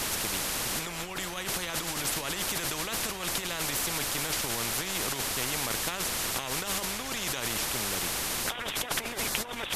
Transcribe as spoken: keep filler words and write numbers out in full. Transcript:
نوموړي وایي په یادو ولسوالۍ کې د دولت تر ولکې لاندې سیمه کې نه ښوونځی، روغتیایي مرکز او نه هم نورې ادارې شتون لري.